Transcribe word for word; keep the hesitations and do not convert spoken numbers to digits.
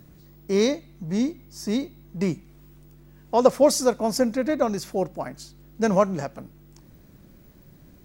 A, B, C, D. All the forces are concentrated on these four points. Then what will happen?